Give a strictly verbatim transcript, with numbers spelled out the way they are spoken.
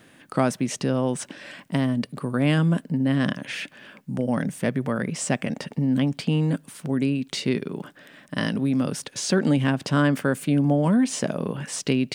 Crosby, Stills, and Graham Nash, born February second, nineteen forty-two. And we most certainly have time for a few more, so stay